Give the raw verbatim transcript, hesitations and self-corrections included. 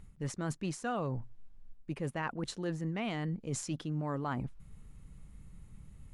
This must be so, because that which lives in man is seeking more life.